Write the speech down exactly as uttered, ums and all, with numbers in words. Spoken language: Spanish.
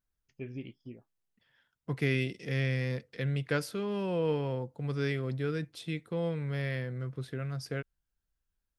estés dirigido. Ok, eh, en mi caso, como te digo, yo de chico me, me pusieron a hacer